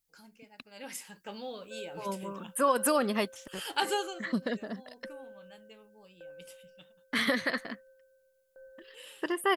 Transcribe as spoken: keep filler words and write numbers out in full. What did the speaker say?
関係なくなりました。なんかもういいやみたいな。ゾー、ゾーンに入ってた。あ、そうそうそうそう。もう雲も何でももういいやみたいな。それさ